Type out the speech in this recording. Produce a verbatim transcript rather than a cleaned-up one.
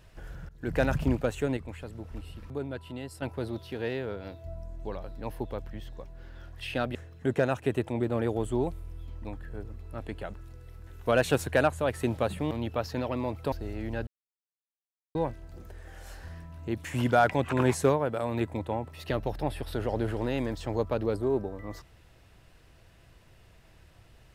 Le canard qui nous passionne et qu'on chasse beaucoup ici. Bonne matinée, cinq oiseaux tirés, euh, voilà, il n'en faut pas plus quoi. Le chien bien. Le canard qui était tombé dans les roseaux, donc euh, impeccable. Voilà, la chasse au canard, c'est vrai que c'est une passion, on y passe énormément de temps, c'est une à deux jours. Et puis bah, quand on les sort, eh ben, on est content. Puis ce qui est important sur ce genre de journée, même si on ne voit pas d'oiseaux, bon, on